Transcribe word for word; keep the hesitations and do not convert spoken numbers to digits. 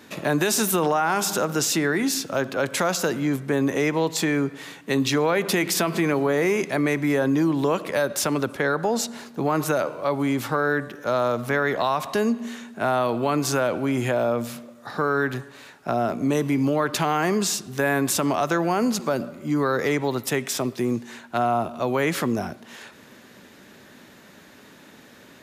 And this is the last of the series. I, I trust that you've been able to enjoy, take something away, and maybe a new look at some of the parables, the ones that we've heard uh, very often, uh, ones that we have heard uh, maybe more times than some other ones, but you are able to take something uh, away from that.